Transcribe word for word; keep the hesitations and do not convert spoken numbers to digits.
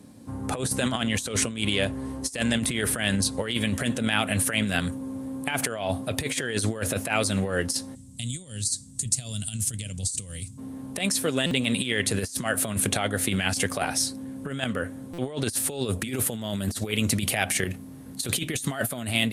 Post them on your social media, send them to your friends, or even print them out and frame them. After all, a picture is worth a thousand words, and yours could tell an unforgettable story. Thanks for lending an ear to this smartphone photography masterclass. Remember, the world is full of beautiful moments waiting to be captured, so keep your smartphone handy